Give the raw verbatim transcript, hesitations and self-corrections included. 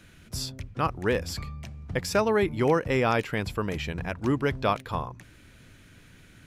not risk. Accelerate your A I transformation at Rubrik dot com.